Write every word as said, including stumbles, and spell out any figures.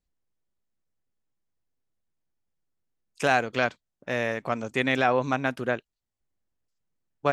Claro, claro. Eh, cuando tiene la voz más natural.